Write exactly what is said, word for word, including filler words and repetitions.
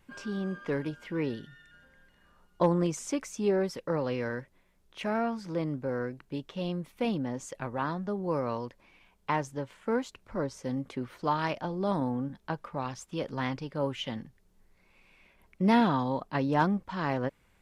eighteen thirty-three. Only six years earlier, Charles Lindbergh became famous around the world as the first person to fly alone across the Atlantic Ocean. Now, a young pilot